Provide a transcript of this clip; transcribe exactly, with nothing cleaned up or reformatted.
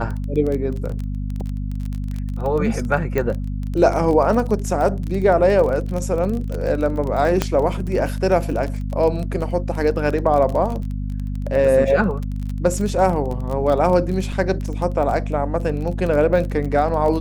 غريبة جدا. هو بيحبها كده. لا هو انا كنت ساعات بيجي عليا اوقات مثلا آه، لما ببقى عايش لوحدي اخترع في الاكل، اه ممكن احط حاجات غريبة على بعض. بس مش آه قهوة. بس مش قهوة، هو القهوة دي مش حاجة بتتحط على اكل عامة، ممكن غالبا كان جعان وعاوز